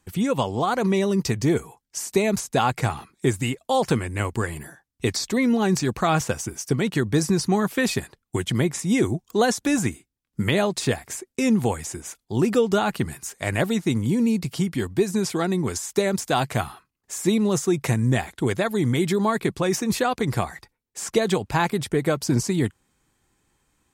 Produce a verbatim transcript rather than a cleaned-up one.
If you have a lot of mailing to do, Stamps dot com is the ultimate no-brainer. It streamlines your processes to make your business more efficient, which makes you less busy. Mail checks, invoices, legal documents, and everything you need to keep your business running with Stamps dot com. Seamlessly connect with every major marketplace and shopping cart. Schedule package pickups and see your